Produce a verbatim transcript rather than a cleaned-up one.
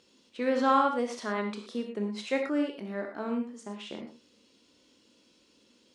She resolved this time to keep them strictly in her own possession.